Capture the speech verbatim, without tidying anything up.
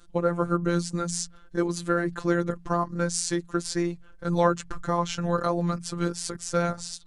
Whatever her business, it was very clear that promptness, secrecy, and large precaution were elements of its success.